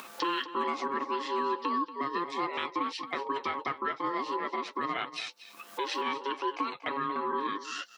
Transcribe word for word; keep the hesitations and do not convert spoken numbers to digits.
Una supervisió útil, la dotze metres a vuitanta quatre decímetres quadrats. És científica en neurons.